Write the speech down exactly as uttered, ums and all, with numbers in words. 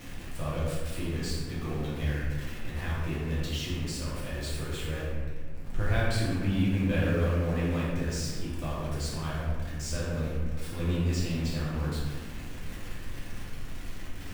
thought of Phoebus, the golden hare, and how he had meant to shoot himself at his first red. Perhaps it would be even better on a morning like this, he thought with a smile, and suddenly, flinging his hands downwards,